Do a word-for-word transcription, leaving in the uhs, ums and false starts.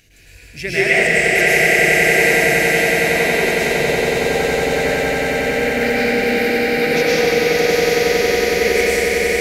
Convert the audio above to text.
Genérico.